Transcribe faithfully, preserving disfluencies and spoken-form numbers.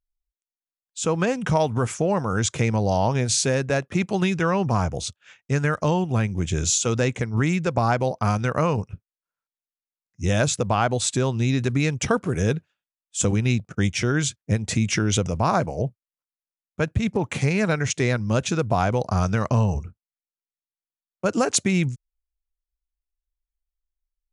So men called reformers came along and said that people need their own Bibles in their own languages so they can read the Bible on their own. Yes, the Bible still needed to be interpreted, so we need preachers and teachers of the Bible, but people can understand much of the Bible on their own. But let's be